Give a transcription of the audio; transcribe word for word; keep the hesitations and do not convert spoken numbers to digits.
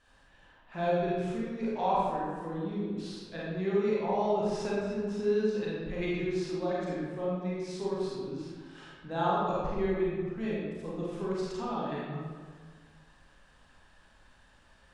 have been freely offered for use, and nearly all the sentences and pages selected from these sources now appear in print for the first time.